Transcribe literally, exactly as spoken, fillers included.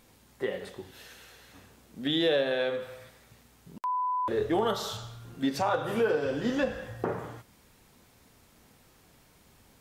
Det er det sgu. Vi, øh... Jonas, vi tager et lille, lille